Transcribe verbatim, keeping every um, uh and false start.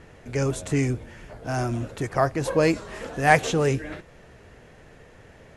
It goes to, um, to carcass weight. It actually